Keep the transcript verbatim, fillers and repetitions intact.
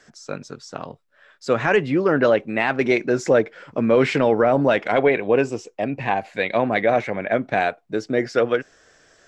sense of self. So how did you learn to like navigate this like emotional realm? Like, I wait, what is this empath thing? Oh my gosh, I'm an empath. This makes so much